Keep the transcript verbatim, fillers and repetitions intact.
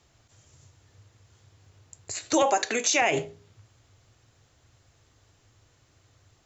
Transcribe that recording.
стоп отключай